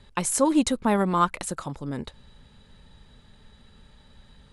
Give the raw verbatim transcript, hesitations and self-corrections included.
I saw he took my remark as a compliment.